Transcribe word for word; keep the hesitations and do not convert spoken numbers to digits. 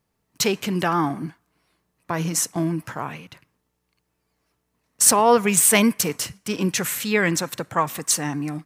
taken down by his own pride. Saul resented the interference of the prophet Samuel.